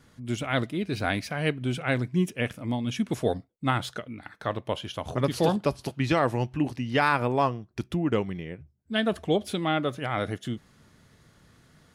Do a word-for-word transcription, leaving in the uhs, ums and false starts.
dus eigenlijk eerder zei, zij hebben dus eigenlijk niet echt een man in supervorm. Naast nou, Carapaz is dan goed maar dat in vorm. Is toch, dat is toch bizar voor een ploeg die jarenlang de Tour domineerde? Nee, dat klopt, maar dat, ja, dat heeft natuurlijk